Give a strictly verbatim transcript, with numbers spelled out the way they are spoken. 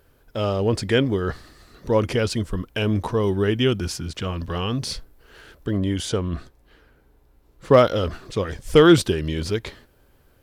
Uh, once again, we're broadcasting from M Crow Radio. This is John Bronze, bringing you some Fri- uh, sorry, Thursday music.